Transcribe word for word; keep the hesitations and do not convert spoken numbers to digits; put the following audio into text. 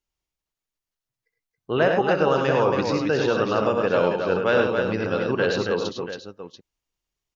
L'època de la meua visita ja donava per a observar el camí de maduresa del cicló.